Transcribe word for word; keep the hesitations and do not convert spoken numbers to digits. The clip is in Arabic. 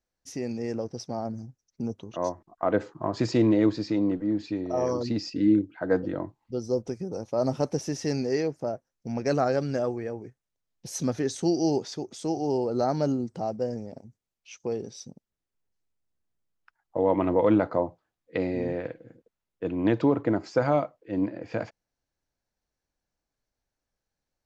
سي ان اي لو تسمع عنها نتوركس. اه عارف، اه سي سي ان اي وسي سي ان بي وسي اه وسي سي اي والحاجات دي. اه بالظبط كده، فانا خدت السي سي ان اي والمجال عجبني قوي قوي، بس ما في سوقه سوق سوقه العمل تعبان يعني، مش كويس يعني. هو ما انا بقول لك اهو، مم. آه، النتورك نفسها ان